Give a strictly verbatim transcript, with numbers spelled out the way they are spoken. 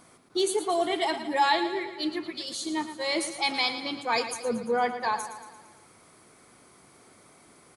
He supported a broader interpretation of First Amendment rights for broadcasting.